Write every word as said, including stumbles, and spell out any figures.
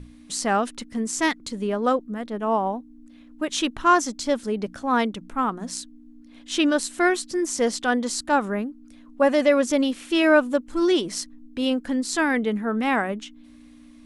herself to consent to the elopement at all, which she positively declined to promise, she must first insist on discovering whether there was any fear of the police being concerned in her marriage,